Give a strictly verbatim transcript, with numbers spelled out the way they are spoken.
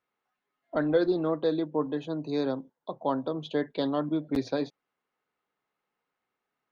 Under the no-teleportation theorem, a quantum state cannot be precise.